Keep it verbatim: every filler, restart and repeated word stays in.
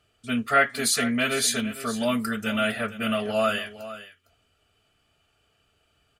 been practicing medicine for longer than I have been alive.